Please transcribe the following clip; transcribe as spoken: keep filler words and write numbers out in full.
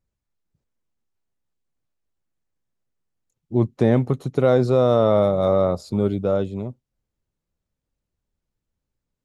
O tempo te traz a, a senioridade, né?